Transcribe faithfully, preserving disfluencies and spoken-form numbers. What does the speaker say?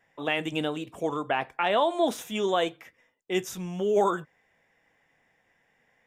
landing an elite quarterback. I almost feel like it's more